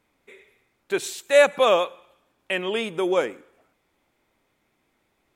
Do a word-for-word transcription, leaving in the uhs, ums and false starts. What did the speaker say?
to step up and lead the way.